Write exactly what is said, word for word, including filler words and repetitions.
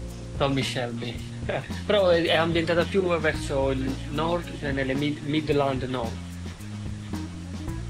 Tommy Shelby. Però è, è ambientata più verso il nord, cioè nelle mid- Midland Nord.